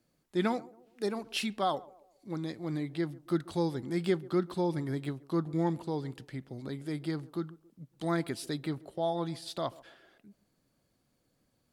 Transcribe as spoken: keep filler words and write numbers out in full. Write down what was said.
They don't they don't cheap out when they when they give good clothing. They give good clothing. They give good warm clothing to people. They they give good blankets. They give quality stuff.